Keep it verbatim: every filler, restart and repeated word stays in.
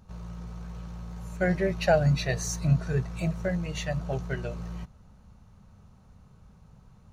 Further challenges include information overload.